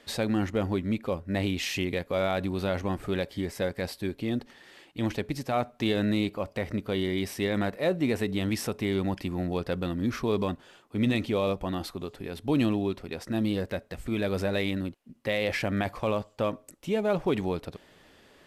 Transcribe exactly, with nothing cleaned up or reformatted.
szegmensben, hogy mik a nehézségek a rádiózásban, főleg hírszerkesztőként. Én most egy picit áttérnék a technikai részére, mert eddig ez egy ilyen visszatérő motívum volt ebben a műsorban, hogy mindenki arra panaszkodott, hogy ez bonyolult, hogy azt nem értette, főleg az elején, hogy teljesen meghaladta. Ti ezzel hogy voltatok?